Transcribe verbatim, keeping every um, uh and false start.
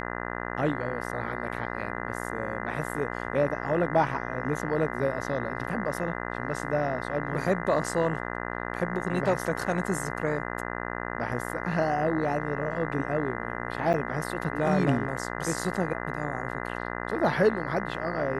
ايوه ايوه الصراحه عندك حق يعني، بس آه، بحس يعني هقول لك بقى حق. لسه بقول لك زي اصاله، انت بتحب اصاله؟ عشان بس ده سؤال مهم. بحب أصالة، بحب انا أغنيتها بحس بتاعت خانة الذكريات. بحسها قوي يعني راجل قوي، مش عارف، بحس صوتها لا لا تقيل. لا، بس بس صوتها جامد أوي على فكرة. صوتها حلو، محدش اه